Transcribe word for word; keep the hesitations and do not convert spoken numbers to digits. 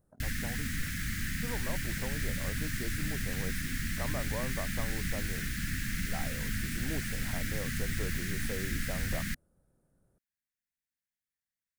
感到焦虑的。这个我们要补充一点哦，就截至目前为止，港版国安法上路三年以来哦，其实目前还没有针对就是非香港